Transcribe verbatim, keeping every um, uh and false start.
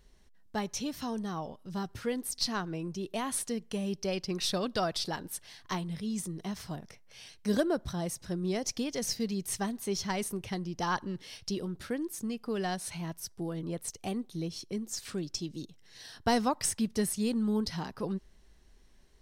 Bei T V Now war Prince Charming die erste Gay-Dating-Show Deutschlands. Ein Riesenerfolg. Grimme-Preis prämiert geht es für die zwanzig heißen Kandidaten, die um Prinz Nicolas Herz buhlen, jetzt endlich ins Free-T V. Bei Vox gibt es jeden Montag um